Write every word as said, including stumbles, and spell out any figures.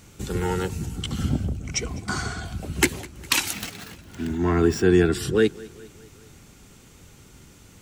The moment. Junk. Marley said he had a flake.